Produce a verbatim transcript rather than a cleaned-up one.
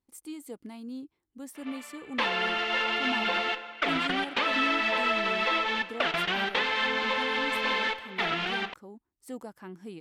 P H D जोबनायनि बोसोरनैसो उनावनो कुमारआ इन्जिनियारफोरनि दैनि ड्रप्स आरो खन्थाइनि सायाव थानाय गियानखौ जौगाखांहोयो।